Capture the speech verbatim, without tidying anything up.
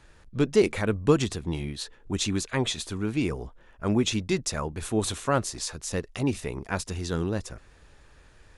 But Dick had a budget of news which he was anxious to reveal, and which he did tell before Sir Francis had said anything as to his own letter.